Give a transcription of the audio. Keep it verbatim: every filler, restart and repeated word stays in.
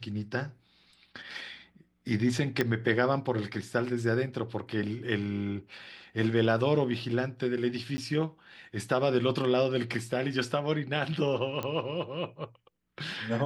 maquinita y dicen que me pegaban por el cristal desde adentro porque el, el, el velador o vigilante del edificio estaba del otro lado del cristal y yo estaba orinando. No,